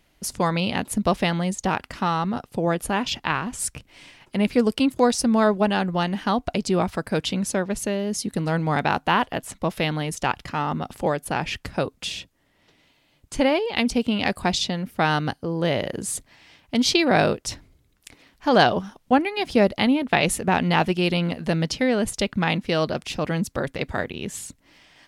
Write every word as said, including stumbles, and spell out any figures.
for me at simplefamilies.com forward slash ask. And if you're looking for some more one-on-one help, I do offer coaching services. You can learn more about that at simplefamilies.com forward slash coach. Today, I'm taking a question from Liz, and she wrote, "Hello, wondering if you had any advice about navigating the materialistic minefield of children's birthday parties.